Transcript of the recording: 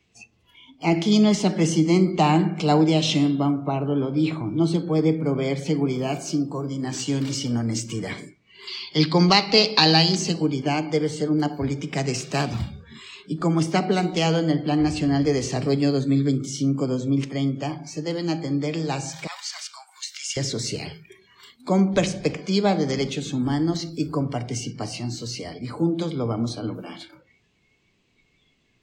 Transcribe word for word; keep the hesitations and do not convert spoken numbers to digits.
Aquí nuestra presidenta, Claudia Sheinbaum Pardo, lo dijo, no se puede proveer seguridad sin coordinación y sin honestidad. El combate a la inseguridad debe ser una política de Estado, y como está planteado en el Plan Nacional de Desarrollo dos mil veinticinco a dos mil treinta, se deben atender las causas con justicia social, con perspectiva de derechos humanos y con participación social, y juntos lo vamos a lograr.